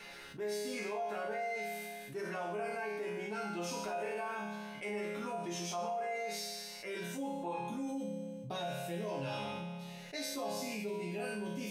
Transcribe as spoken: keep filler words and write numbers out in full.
vestido otra vez de blaugrana y terminando su carrera en el club de sus amores, el Fútbol Club Barcelona. Esto ha sido mi gran noticia.